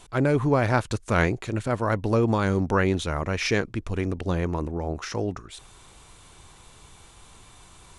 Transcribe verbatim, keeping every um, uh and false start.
I know who I have to thank, and if ever I blow my own brains out, I shan't be putting the blame on the wrong shoulders.